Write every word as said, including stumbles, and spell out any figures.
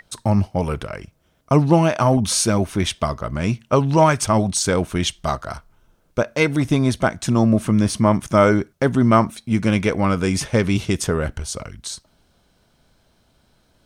on holiday. A right old selfish bugger, me. A right old selfish bugger. But everything is back to normal from this month, though. Every month you're going to get one of these heavy hitter episodes.